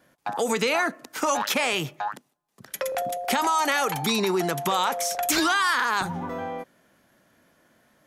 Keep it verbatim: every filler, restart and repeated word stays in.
Over there? Okay. Come on out, Binu in the box. Ah!